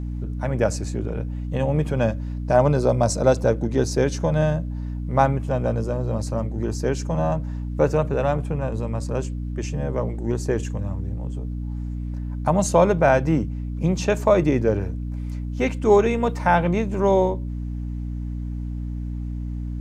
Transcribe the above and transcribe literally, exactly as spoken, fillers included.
همین دسترسی رو داره. یعنی اون میتونه در مورد نظام مسئلهش در گوگل سرچ کنه، من میتونم در نظام مثلا گوگل سرچ کنم و مثلا پدرم میتونه در نظام مسئلهش بشینه و اون گوگل سرچ کنه این موضوع. اما سوال بعدی این چه فایده‌ای داره؟ یک دوره ما تقلید رو